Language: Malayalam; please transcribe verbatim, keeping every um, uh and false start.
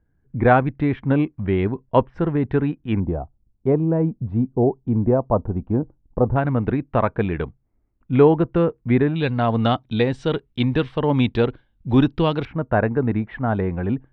Gravitational wave observatory India L I G O India പദ്ധതിക്ക് പ്രധാനമന്ത്രി തറക്കല്ലിടും. ലോകത്ത് വിരലിലെണ്ണാവുന്ന ലേസർ ഇന്റർഫെറോമീറ്റർ ഗുരുത്വാകർഷണ തരംഗ നിരീക്ഷണാലയങ്ങളിൽ